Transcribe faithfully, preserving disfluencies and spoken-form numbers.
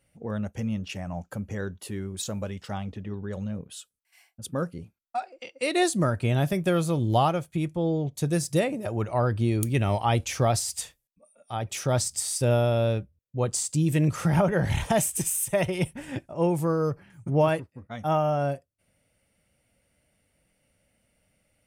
or an opinion channel compared to somebody trying to do real news? It's murky. Uh, it is murky. And I think there's a lot of people to this day that would argue, you know, I trust, I trust uh, what Steven Crowder has to say over what, right. uh,